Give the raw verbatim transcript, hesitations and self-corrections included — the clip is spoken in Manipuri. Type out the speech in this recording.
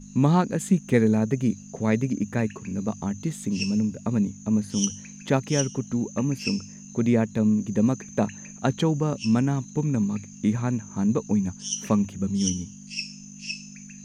ꯃꯍꯥꯛ ꯑꯁꯤ ꯀꯦꯔꯂꯥꯗꯒꯤ ꯈ꯭ꯋꯥꯏꯗꯒꯤ ꯏꯀꯥꯏ ꯈꯨꯝꯅꯕ ꯑꯥꯔꯇꯤꯁꯠꯁꯤꯡꯒꯤ ꯃꯅꯨꯡꯗ ꯑꯃꯅꯤ ꯑꯃꯁꯨꯡ ꯆꯛꯌꯥꯔ ꯀꯨꯇꯨ ꯑꯃꯁꯨꯡ ꯀꯨꯗꯤꯌꯠꯇꯝꯒꯤꯗꯃꯛꯇ ꯑꯆꯧꯕ ꯃꯅꯥ ꯄꯨꯝꯅꯃꯛ ꯏꯍꯥꯟ ꯍꯥꯟꯕ ꯑꯣꯏꯅ ꯐꯪꯈꯤꯕ ꯃꯤꯑꯣꯏꯅꯤ꯫